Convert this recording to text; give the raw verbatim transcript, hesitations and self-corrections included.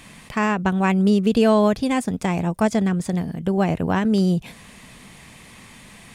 ถ้าบางวันมีวิดีโอที่น่าสนใจเราก็จะนำเสนอด้วยหรือว่ามี